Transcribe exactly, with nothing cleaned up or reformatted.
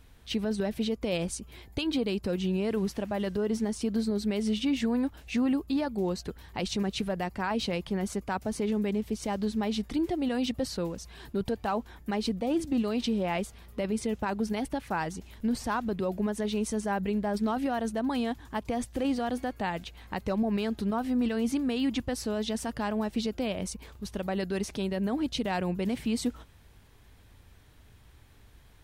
do F G T S. Tem direito ao dinheiro os trabalhadores nascidos nos meses de junho, julho e agosto. A estimativa da Caixa é que nessa etapa sejam beneficiados mais de trinta milhões de pessoas. No total, mais de dez bilhões de reais devem ser pagos nesta fase. No sábado, algumas agências abrem das nove horas da manhã até as três horas da tarde. Até o momento, nove milhões e meio de pessoas já sacaram o F G T S. Os trabalhadores que ainda não retiraram o benefício